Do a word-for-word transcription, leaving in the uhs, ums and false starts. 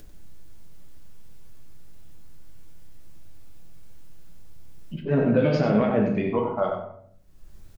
ده, ده مثلا واحد بيروح